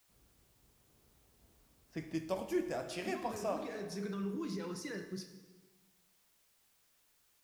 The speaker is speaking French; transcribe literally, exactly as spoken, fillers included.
C'est que t'es tordu, t'es attiré Non, par mais le ça. truc, euh, c'est que dans le rouge, il y a aussi la possibilité.